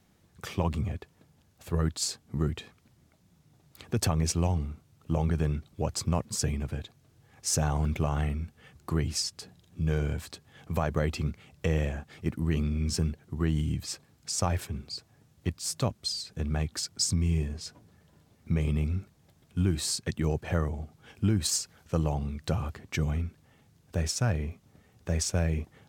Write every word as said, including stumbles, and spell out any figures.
clogging it, throat's root. The tongue is long, longer than what's not seen of it. Sound line, greased, nerved, vibrating air, it rings and reaves, siphons, it stops and makes smears. Meaning, loose at your peril, loose the long dark join. They say, they say,